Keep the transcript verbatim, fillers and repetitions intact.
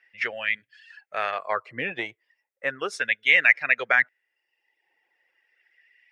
join uh, our community. And listen, again, I kind of go back